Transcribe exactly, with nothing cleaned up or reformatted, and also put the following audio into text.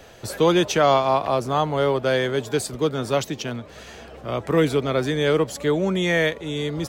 stoljeća, a, a znamo evo da je već deset godina zaštićen proizvod na razini Europske unije i mislim